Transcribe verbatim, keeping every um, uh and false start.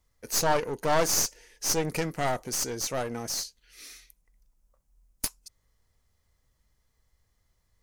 a title, guys. Syncing purposes, very nice.